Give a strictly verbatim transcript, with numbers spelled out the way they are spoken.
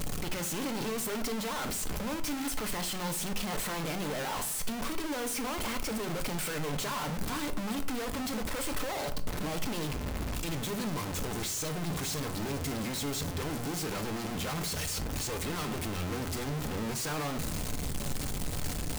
Because you didn't use LinkedIn Jobs. LinkedIn has professionals you can't find anywhere else, including those who aren't actively looking for a new job, but might be open to the perfect role, like me. In a given month, over seventy percent of LinkedIn users don't visit other leading job sites. So if you're not looking on LinkedIn, you'll miss out on